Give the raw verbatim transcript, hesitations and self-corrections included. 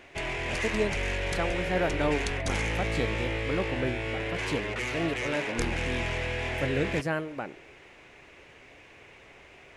Và tất nhiên trong cái giai đoạn đầu bạn phát triển cái blog của mình, bạn phát triển doanh nghiệp online của mình thì phần lớn thời gian bạn